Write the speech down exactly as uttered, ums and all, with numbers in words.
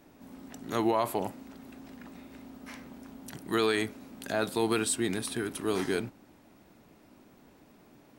a waffle. Really adds a little bit of sweetness to it. It's really good.